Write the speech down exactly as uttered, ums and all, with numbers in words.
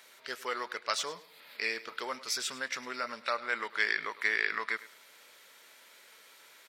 qué fue lo que pasó, eh, porque bueno, entonces es un hecho muy lamentable lo que, lo que, lo que